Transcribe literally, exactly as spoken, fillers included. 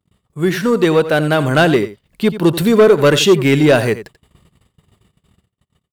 विष्णू देवतांना म्हणाले की पृथ्वीवर वर्षे गेली आहेत.